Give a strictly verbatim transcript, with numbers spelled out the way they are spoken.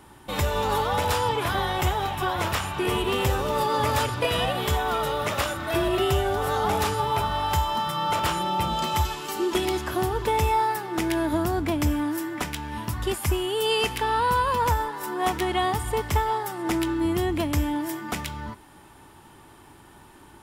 रास्ता मिल गया।